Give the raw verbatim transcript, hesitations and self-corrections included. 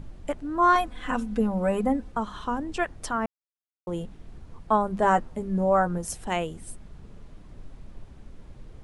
It might have been written a hundred times on that enormous face.